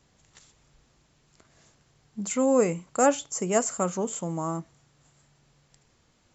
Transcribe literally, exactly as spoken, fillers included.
джой кажется я схожу с ума